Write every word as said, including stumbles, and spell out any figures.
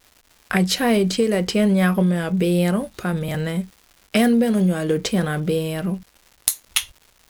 Acai tye latin nyako me abiro pa mine en bene onywalo lutino abiro.